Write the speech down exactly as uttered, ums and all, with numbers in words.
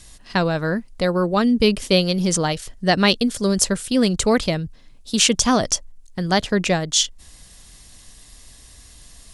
However, there were one big thing in his life that might influence her feeling toward him. He should tell it, and let her judge.